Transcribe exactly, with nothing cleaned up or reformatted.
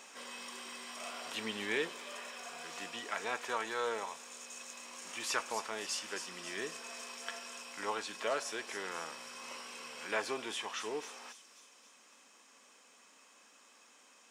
diminuer. Le débit à l'intérieur du serpentin ici va diminuer. Le résultat, c'est que la zone de surchauffe